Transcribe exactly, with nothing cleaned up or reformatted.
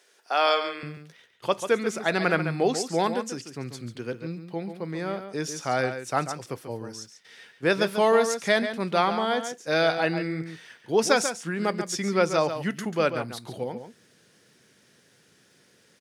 Ähm, trotzdem ist einer meiner Most Wanted, ich komme zum dritten Punkt von mir, ist halt Sons of the Forest. Wer The Forest kennt von damals, äh, ein großer Streamer bzw. auch YouTuber namens Gronk.